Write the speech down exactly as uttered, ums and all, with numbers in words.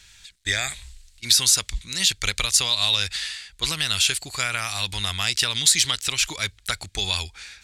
Ja tým som sa, nie že prepracoval, ale podľa mňa na šéfkuchára alebo na majiteľa musíš mať trošku aj takú povahu.